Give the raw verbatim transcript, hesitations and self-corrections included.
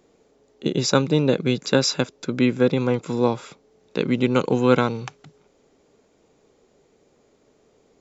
it is something that we just have to be very mindful of, that we do not overrun.